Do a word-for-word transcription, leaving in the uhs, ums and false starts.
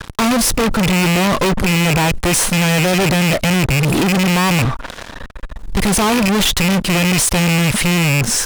I have spoken to you more openly about this than I have ever done to anybody, even to Mama, because I have wished to make you understand my feelings.